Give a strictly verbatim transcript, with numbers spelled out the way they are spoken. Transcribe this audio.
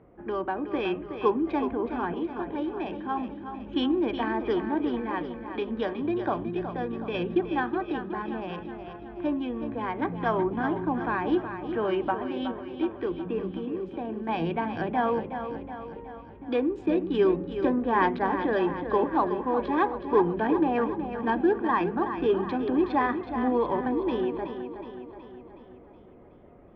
Đồ bảo vệ cũng tranh thủ hỏi có thấy mẹ không, khiến người ta tưởng nó đi lạc, định dẫn đến cổng Tuyết Tân để giúp nó tìm ba mẹ. Thế nhưng gà lắc đầu nói không phải, rồi bỏ đi, tiếp tục tìm kiếm xem mẹ đang ở đâu. Đến xế chiều, chân gà rã rời, cổ họng khô ráp, bụng đói meo. Nó bước lại móc tiền trong túi ra, mua ổ bánh mì và